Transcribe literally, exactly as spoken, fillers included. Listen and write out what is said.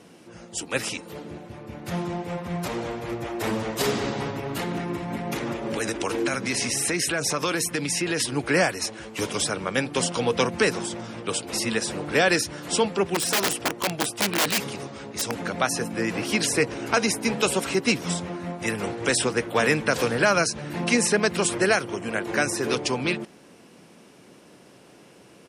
sumergido. Puede portar dieciséis lanzadores de misiles nucleares y otros armamentos como torpedos. Los misiles nucleares son propulsados por combustible líquido y son capaces de dirigirse a distintos objetivos. Tienen un peso de cuarenta toneladas, quince metros de largo y un alcance de ocho mil...